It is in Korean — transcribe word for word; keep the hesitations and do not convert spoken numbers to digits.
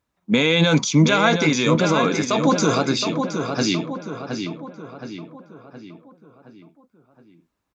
매년 김장할 때 이제 옆에서 이제 서포트 하듯이 하지 하지 하지 하지 하지 하지